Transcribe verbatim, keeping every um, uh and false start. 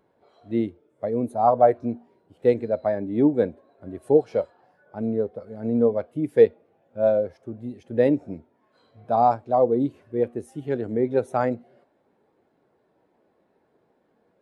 die bei uns arbeiten. Ich denke dabei an die Jugend, an die Forscher, an, an innovative äh, Studi Studenten. Da glaube ich, wird es sicherlich möglich sein,